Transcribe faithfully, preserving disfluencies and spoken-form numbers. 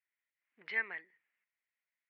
جمل.